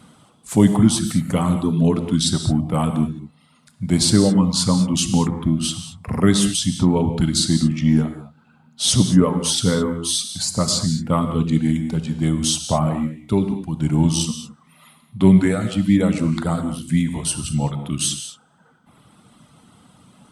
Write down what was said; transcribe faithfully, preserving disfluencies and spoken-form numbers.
Foi crucificado, morto e sepultado, desceu à mansão dos mortos, ressuscitou ao terceiro dia, subiu aos céus, está sentado à direita de Deus Pai Todo-Poderoso, donde há de vir a julgar os vivos e os mortos.